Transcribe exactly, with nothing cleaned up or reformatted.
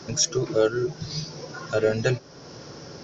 Next to Earl Arundel.